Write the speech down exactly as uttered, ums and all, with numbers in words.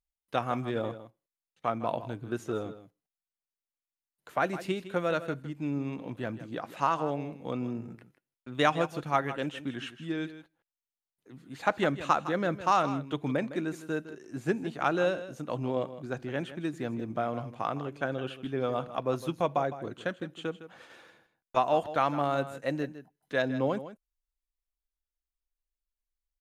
Da haben wir scheinbar auch 'ne gewisse Qualität können wir dafür bieten und wir haben die Erfahrung und wer heutzutage Rennspiele spielt ich habe hier 'n paar wir haben hier 'n paar im Dokument gelistet, sind nicht alle, sind auch nur, wie gesagt, die Rennspiele. Sie haben nebenbei auch noch 'n paar andere kleinere Spiele gemacht, aber Superbike World Championship war auch damals Ende der neun